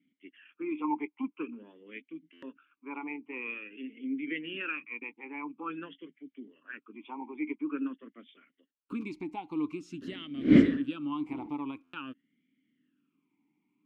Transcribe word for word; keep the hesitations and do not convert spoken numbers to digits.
Quindi diciamo che tutto è nuovo, è tutto veramente in divenire ed è, ed è un po' il nostro futuro, ecco, diciamo così, che più che il nostro passato. Quindi spettacolo che si chiama, così arriviamo anche alla parola chiave,